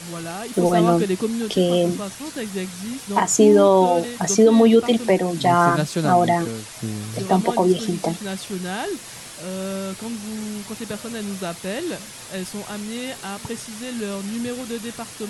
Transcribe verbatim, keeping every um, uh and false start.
Y bueno, que ha sido, ha sido muy útil, pero ya ahora está un poco viejita. Euh, quand, vous, quand les personnes elles nous appellent, elles sont amenées à préciser leur numéro de département